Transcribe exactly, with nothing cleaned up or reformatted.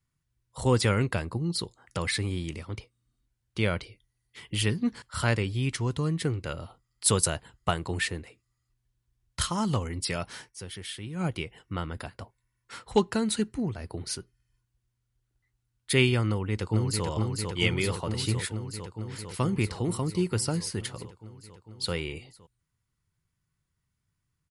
或叫人赶工作到深夜一两点，第二天人还得衣着端正地坐在办公室内。他老人家则是十一二点慢慢赶到，或干脆不来公司。这样努力的工作也没有好的薪水，反比同行低个三四成，所以